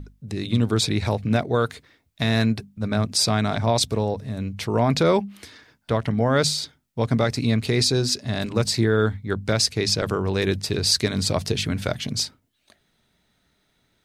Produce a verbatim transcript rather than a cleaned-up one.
the University Health Network, and the Mount Sinai Hospital in Toronto. Doctor Morris, welcome back to E M Cases, and let's hear your best case ever related to skin and soft tissue infections.